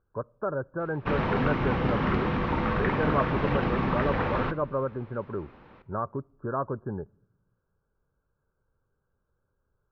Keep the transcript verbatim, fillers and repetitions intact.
కొత్త రెస్టారెంట్లో డిన్నర్ చేస్తున్నప్పుడు వెయిటర్ మా కుటుంబాన్ని చాలా వరసగా ప్రవర్తించినప్పుడు నాకు చిరాకొచ్చింది.